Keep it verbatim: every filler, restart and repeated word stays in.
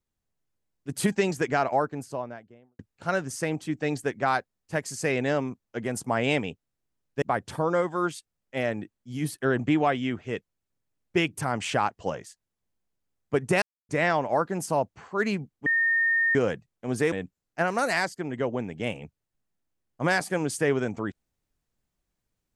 the two things that got Arkansas in that game, kind of the same two things that got Texas A and M against Miami. They by turnovers and use or in B Y U hit big time shot plays. But down, down Arkansas pretty good and was able. And I'm not asking them to go win the game. I'm asking them to stay within three.